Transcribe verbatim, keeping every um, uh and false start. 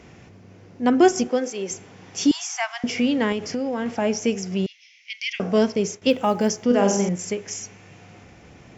Number sequence is T seven three nine two one five six V and date of birth is eight August two thousand six.